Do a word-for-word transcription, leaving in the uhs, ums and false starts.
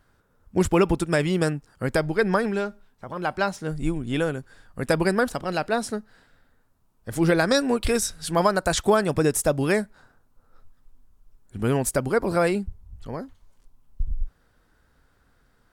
Moi, je suis pas là pour toute ma vie, man. Un tabouret de même, là, ça prend de la place, là. Il est où? Il est là, là. Un tabouret de même, ça prend de la place, là. Il faut que je l'amène, moi, Chris. Si je m'en vais en Natashquan, ils n'ont pas de petit tabouret. J'ai besoin de mon petit tabouret pour travailler. Tu comprends?